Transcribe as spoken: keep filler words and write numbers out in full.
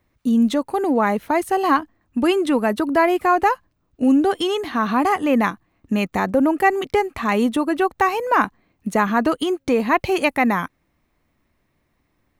ᱤᱧ ᱡᱚᱠᱷᱚᱱ ᱳᱣᱟᱭᱼᱯᱷᱟᱭ ᱥᱟᱞᱟᱜ ᱵᱟᱹᱧ ᱡᱳᱜᱟᱡᱳᱜ ᱫᱟᱲᱮ ᱠᱟᱣᱫᱟ ᱩᱱᱫᱚ ᱤᱧᱤᱧ ᱦᱟᱦᱟᱲᱟᱜ ᱞᱮᱱᱟ ᱾ ᱱᱮᱛᱟᱨ ᱫᱚ ᱱᱚᱝᱠᱟᱱ ᱢᱤᱫᱴᱟᱝ ᱛᱷᱟᱹᱭᱤ ᱡᱳᱜᱟᱡᱳᱜ ᱛᱟᱦᱮᱱ ᱢᱟ ᱡᱟᱦᱟᱸ ᱫᱚ ᱤᱧ ᱴᱮᱦᱟᱸᱴ ᱦᱮᱡ ᱟᱠᱟᱱᱟ ᱾